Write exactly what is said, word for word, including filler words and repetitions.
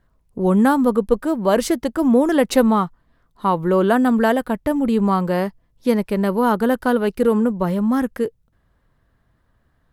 ஒண்ணாம் வகுப்புக்கு வருஷத்துக்கு மூணு லட்சமா? அவ்ளோலாம் நம்மளால கட்ட முடியுமாங்க? எனக்கு என்னவோ அகலக்கால் வைக்கிறோம்னு பயமா இருக்கு.